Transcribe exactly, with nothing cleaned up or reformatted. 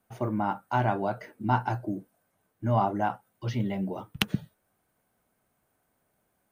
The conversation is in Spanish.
forma arawak ma-aku, no habla o sin lengua.